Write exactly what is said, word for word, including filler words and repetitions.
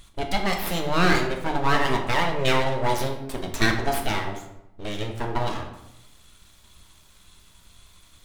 You did not see wine before the water had very nearly risen to the top of the stairs, leading from below.